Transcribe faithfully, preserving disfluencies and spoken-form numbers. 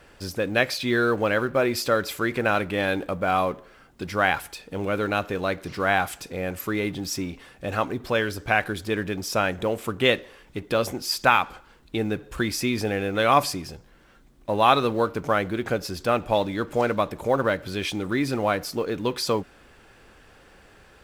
is that next year, when everybody starts freaking out again about the draft and whether or not they like the draft and free agency and how many players the Packers did or didn't sign, don't forget, it doesn't stop in the preseason and in the offseason. A lot of the work that Brian Gutekunst has done, Paul, to your point about the cornerback position, the reason why it's it looks so